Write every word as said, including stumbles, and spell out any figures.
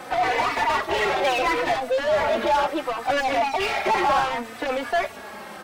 People. Okay. Um, do you want me to start?